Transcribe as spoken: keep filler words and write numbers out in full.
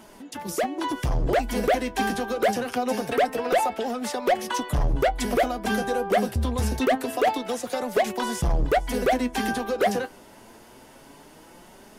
Tipo, samba do pau. Entendo aquele pique de jogando xereca no treme, nessa porra me chama de tchucão. Tipo aquela brincadeira boba que tu lança, tudo que eu falo tu dança, quero ver disposição. Entendo aquele pique de jogando xereca.